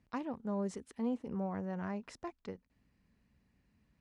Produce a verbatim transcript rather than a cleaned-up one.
I don't know as it's anything more than I expected.